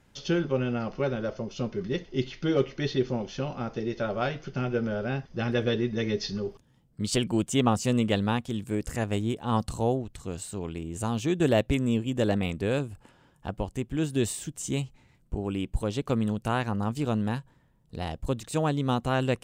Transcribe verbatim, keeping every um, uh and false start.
postule pour un emploi dans la fonction publique et qui peut occuper ses fonctions en télétravail tout en demeurant dans la vallée de la Gatineau. Michel Gauthier mentionne également qu'il veut travailler, entre autres, sur les enjeux de la pénurie de la main-d'œuvre, apporter plus de soutien pour les projets communautaires en environnement, la production alimentaire locale